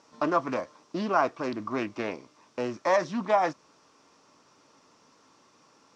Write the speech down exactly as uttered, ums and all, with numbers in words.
enough of that. Eli played a great game. As, as you guys